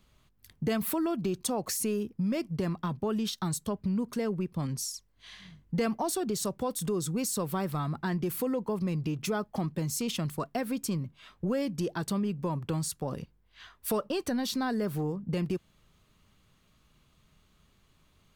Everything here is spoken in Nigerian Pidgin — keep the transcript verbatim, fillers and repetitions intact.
Dem follow dey talk say make dem abolish and stop nuclear weapons. Dem also dey support those wey survive am and dey follow government dey drag compensation for everything wey the atomic bomb don spoil. For international level, dem dey